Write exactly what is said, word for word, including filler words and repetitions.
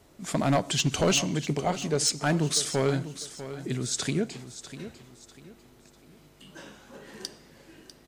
von einer optischen Täuschung mitgebracht, die das eindrucksvoll illustriert.